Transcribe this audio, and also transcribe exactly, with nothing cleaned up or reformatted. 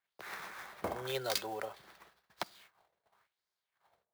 нина дура